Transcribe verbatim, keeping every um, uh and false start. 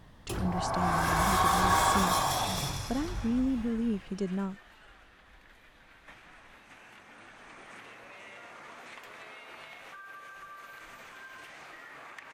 to understand what he did not see, but I really believe he did not.